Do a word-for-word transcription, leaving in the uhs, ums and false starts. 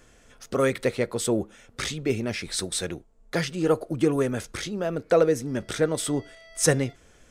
V projektech, jako jsou Příběhy našich sousedů, každý rok udělujeme v přímém televizním přenosu ceny